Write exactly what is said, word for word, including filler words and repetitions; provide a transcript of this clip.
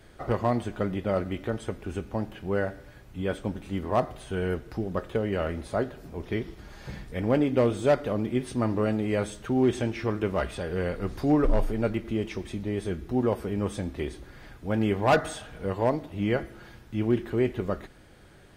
Aperon candida albicans up to the point where he has completely wrapped the poor bacteria inside, okay? And when he does that on its membrane, he has two essential devices, uh, a pool of N A D P H oxidase and a pool of enosynthase. When he wraps around here, he will create a vacuum.